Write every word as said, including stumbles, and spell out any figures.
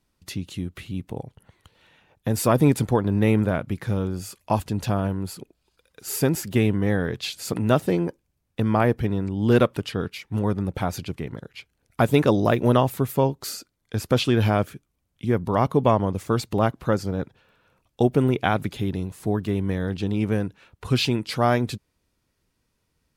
T Q people. And so I think it's important to name that, because oftentimes since gay marriage, so nothing, in my opinion, lit up the church more than the passage of gay marriage. I think a light went off for folks, especially to have, you have Barack Obama, the first black president, openly advocating for gay marriage and even pushing, trying to